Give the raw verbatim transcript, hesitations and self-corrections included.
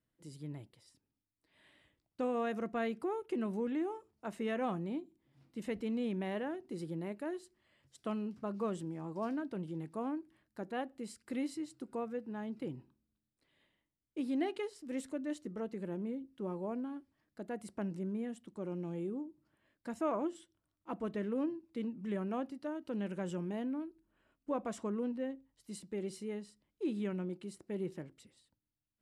τις γυναίκες. Το Ευρωπαϊκό Κοινοβούλιο αφιερώνει τη φετινή ημέρα της γυναίκας στον παγκόσμιο αγώνα των γυναικών κατά της κρίσης του κόβιντ δεκαεννιά. Οι γυναίκες βρίσκονται στην πρώτη γραμμή του αγώνα κατά της πανδημίας του κορονοϊού, καθώς αποτελούν την πλειονότητα των εργαζομένων που απασχολούνται στις υπηρεσίες υγειονομικής περίθαλψης.